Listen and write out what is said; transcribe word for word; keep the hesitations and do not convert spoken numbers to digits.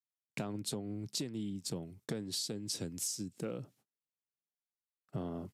当中建立一种更深层次的呃